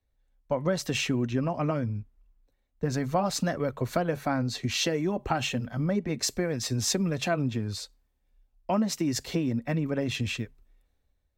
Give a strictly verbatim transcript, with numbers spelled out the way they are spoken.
But rest assured, you're not alone. There's a vast network of fellow fans who share your passion and may be experiencing similar challenges. Honesty is key in any relationship.